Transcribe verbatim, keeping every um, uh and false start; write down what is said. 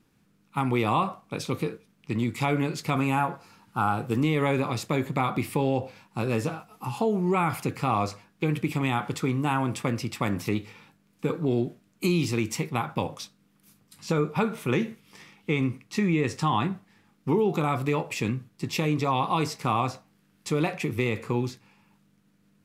And we are. Let's look at the new Kona that's coming out, uh, the Niro that I spoke about before. Uh, there's a, a whole raft of cars going to be coming out between now and twenty twenty that will easily tick that box. So hopefully in two years' time, we're all going to have the option to change our ICE cars to electric vehicles